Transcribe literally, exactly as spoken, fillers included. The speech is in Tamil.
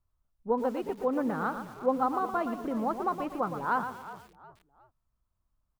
உங்க வீட்டு பொண்ணுன்னா உங்க அம்மா அப்பா இப்படி மோசமா பேசுவாங்களா?